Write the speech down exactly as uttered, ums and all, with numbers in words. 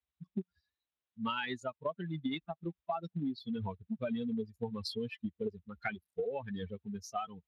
Mas a própria N B A está preocupada com isso, né, Roque? Eu estou lendo umas informações que, por exemplo, na Califórnia já começaram